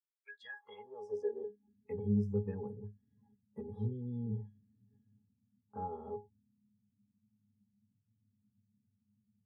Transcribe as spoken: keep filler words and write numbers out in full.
But Jeff Daniels is in it, and he's the villain. And he, uh,